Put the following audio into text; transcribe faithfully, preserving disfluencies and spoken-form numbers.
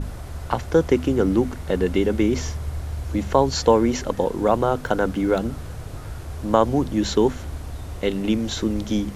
after taking A Look At The Database We found stories about Rama Kannabiran Mahmood Yusof and Lim Sun Gee